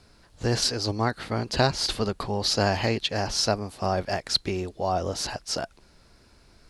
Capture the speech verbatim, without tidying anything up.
This is a microphone test for the Corsair H S seven five X B wireless headset.